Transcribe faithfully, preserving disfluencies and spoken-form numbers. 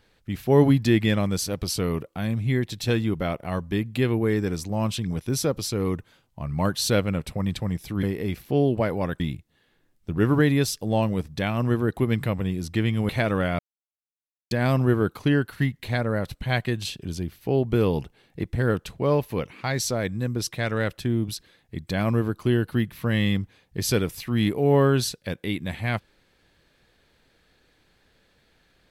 Before we dig in on this episode, I am here to tell you about our big giveaway that is launching with this episode on March seventh of twenty twenty-three, a full whitewater key. The River Radius, along with Downriver Equipment Company, is giving away Cataract. Downriver Clear Creek Cataract package. It is a full build, a pair of twelve-foot high-side Nimbus Cataract tubes, a Downriver Clear Creek frame, a set of three oars at eight and a half.